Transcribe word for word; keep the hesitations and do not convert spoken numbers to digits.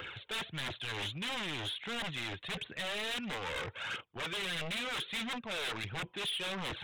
Bassmasters, news, strategies, tips, and more. Whether you're a new or seasoned player, we hope this show has